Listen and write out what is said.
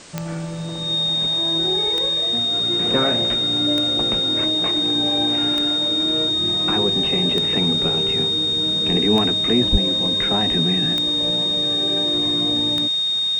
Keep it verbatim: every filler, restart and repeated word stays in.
Darling, I wouldn't change a thing about you. And if you want to please me, you won't try to either.